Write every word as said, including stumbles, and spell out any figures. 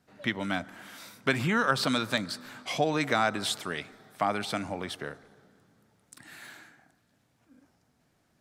people met. But here are some of the things. Holy God is three, Father, Son, Holy Spirit.